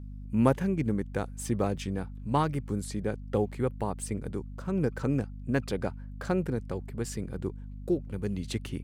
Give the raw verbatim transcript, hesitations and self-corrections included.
ꯃꯊꯪꯒꯤ ꯅꯨꯃꯤꯠꯇ ꯁꯤꯕꯥꯖꯤꯅ ꯃꯥꯒꯤ ꯄꯨꯟꯁꯤꯗ ꯇꯧꯈꯤꯕ ꯄꯥꯞꯁꯤꯡ ꯑꯗꯨ ꯈꯪꯅ ꯈꯪꯅ ꯅꯠꯇ꯭ꯔꯒ ꯈꯪꯗꯅ ꯇꯧꯈꯤꯕꯁꯤꯡ ꯑꯗꯨ ꯀꯣꯛꯅꯕ ꯅꯤꯖꯈꯤ꯫